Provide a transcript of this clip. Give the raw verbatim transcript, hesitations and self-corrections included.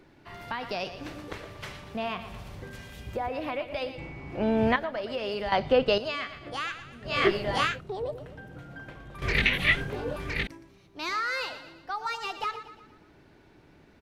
Bye chị. Nè, chơi với hai đứa đi. Ừ, nó có bị gì là kêu chị nha. Dạ. Nha. Dạ. Dạ. Mẹ ơi, con qua nhà Trâm.